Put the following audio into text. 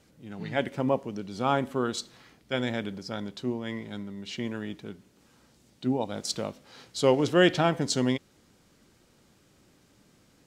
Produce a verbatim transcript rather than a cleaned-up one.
You know, we had to come up with the design first, then they had to design the tooling and the machinery to do all that stuff. So it was very time consuming.